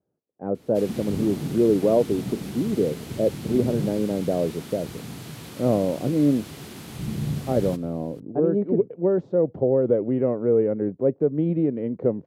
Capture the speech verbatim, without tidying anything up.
outside of someone who is really wealthy to do this at three hundred ninety-nine dollars a session? Oh, I mean, I don't know. We're, I mean, you could, we're so poor that we don't really under... Like, the median income